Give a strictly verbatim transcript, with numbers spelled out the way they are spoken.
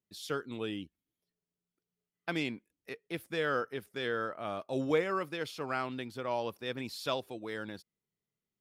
certainly, I mean, if they're if they're uh, aware of their surroundings at all, if they have any self-awareness,